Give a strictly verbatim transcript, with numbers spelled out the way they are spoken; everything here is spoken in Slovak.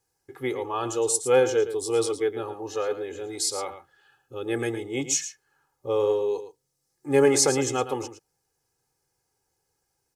cirkvi o manželstve, že je to zväzok jedného muža a jednej ženy, sa nemení nič. Nemení sa nič na tom, že